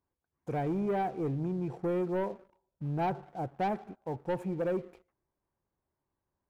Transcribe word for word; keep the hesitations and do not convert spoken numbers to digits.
traía el minijuego Nat Attack o Coffee Break.